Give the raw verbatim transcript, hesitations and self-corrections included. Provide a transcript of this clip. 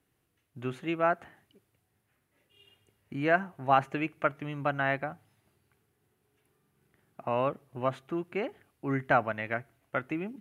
दूसरी बात, यह वास्तविक प्रतिबिंब बनाएगा और वस्तु के उल्टा बनेगा। प्रतिबिंब